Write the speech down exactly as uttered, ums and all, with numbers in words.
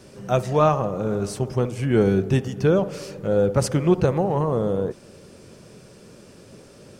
avoir euh, son point de vue euh, d'éditeur, euh, parce que notamment... Hein, euh,